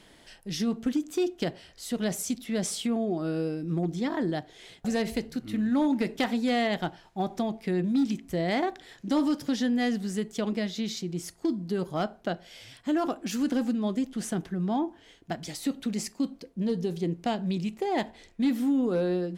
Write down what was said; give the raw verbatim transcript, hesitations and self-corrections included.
géopolitique, sur la situation euh, mondiale. Vous avez fait toute une longue carrière en tant que militaire. Dans votre jeunesse, vous étiez engagé chez les Scouts d'Europe. Alors, je voudrais vous demander tout simplement, bah, bien sûr, tous les scouts ne deviennent pas militaires, mais vous, euh,